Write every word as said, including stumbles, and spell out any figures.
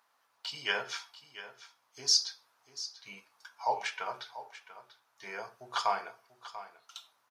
Kiew, Kiew ist, ist die Hauptstadt, Hauptstadt der Ukraine, Ukraine.